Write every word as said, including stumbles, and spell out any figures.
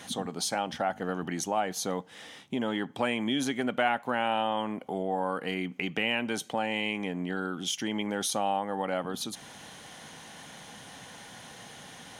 sort of the soundtrack of everybody's life. So, you know, you're playing music in the background, or a, a band is playing and you're streaming their song or whatever. So it's